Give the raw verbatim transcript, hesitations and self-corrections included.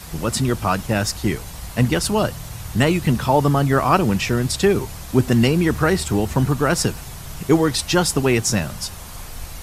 what's in your podcast queue. And guess what? Now you can call them on your auto insurance too with the Name Your Price tool from Progressive. It works just the way it sounds.